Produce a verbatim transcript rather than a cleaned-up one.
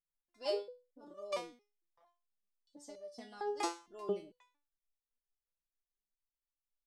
will roll. The side వచ్చి rolling.